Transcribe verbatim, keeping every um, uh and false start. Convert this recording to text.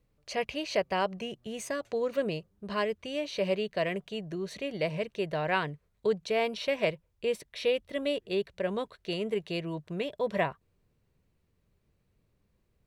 छठी शताब्दी ईसा पूर्व में भारतीय शहरीकरण की दूसरी लहर के दौरान उज्जैन शहर इस क्षेत्र में एक प्रमुख केंद्र के रूप में उभरा।